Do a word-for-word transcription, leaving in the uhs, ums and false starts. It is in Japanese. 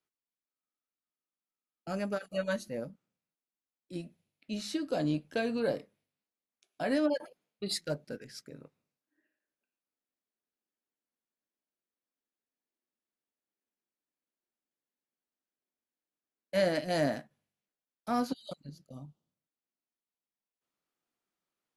あげま、あげましたよ。い、一週間に一回ぐらい。あれは美味しかったですけど。ええ、ええ。ああ、そうなんですか。